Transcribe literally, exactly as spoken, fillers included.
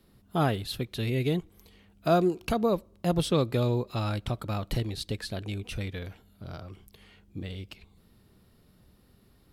Hi, it's Victor here again. Um, couple of episodes ago, I talked about ten mistakes that new trader um, make.